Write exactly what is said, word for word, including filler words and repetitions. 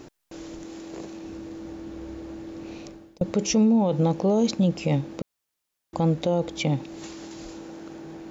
так почему одноклассники ВКонтакте